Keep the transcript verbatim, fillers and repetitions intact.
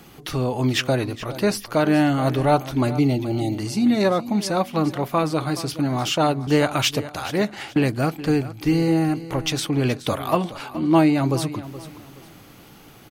O mișcare de protest care a durat mai bine de un an de zile, iar acum se află într-o fază, hai să spunem așa, de așteptare legată de procesul electoral. Noi am văzut cu